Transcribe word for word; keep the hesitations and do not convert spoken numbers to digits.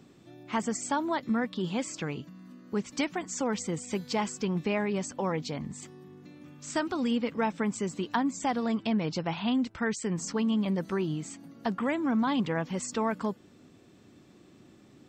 has a somewhat murky history, with different sources suggesting various origins. Some believe it references the unsettling image of a hanged person swinging in the breeze, a grim reminder of historical